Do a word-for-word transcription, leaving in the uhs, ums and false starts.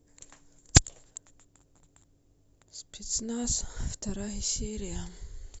спецназ вторая серия